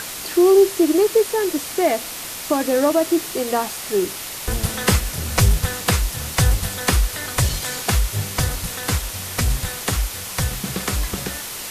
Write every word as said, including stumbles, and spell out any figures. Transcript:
truly significant step for the robotics industry.